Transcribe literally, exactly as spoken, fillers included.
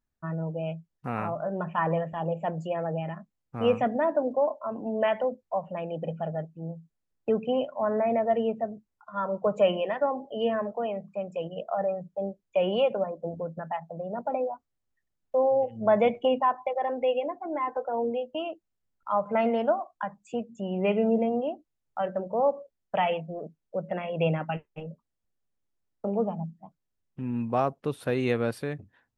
खान हो गए, हाँ और मसाले वसाले सब्जियां वगैरह, ये हाँ सब ना तुमको अम, मैं तो ऑफलाइन ही प्रेफर करती हूँ। क्योंकि ऑनलाइन अगर ये सब हमको चाहिए ना, तो हम ये हमको इंस्टेंट चाहिए, और इंस्टेंट चाहिए तो भाई तुमको उतना पैसा देना पड़ेगा। तो हम्म, बजट के हिसाब से अगर हम देखें ना, तो मैं तो कहूंगी कि ऑफलाइन ले लो, अच्छी चीजें भी मिलेंगी, और तुमको प्राइस उतना ही देना पड़ेगा। तुमको क्या लगता है? हम्म, बात तो सही है वैसे।